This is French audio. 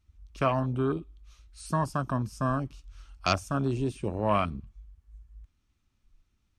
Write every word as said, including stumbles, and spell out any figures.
quarante-deux, cent cinquante-cinq à Saint-Léger-sur-Roanne